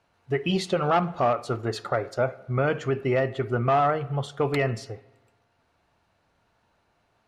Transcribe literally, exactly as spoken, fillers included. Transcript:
The eastern ramparts of this crater merge with the edge of the Mare Moscoviense.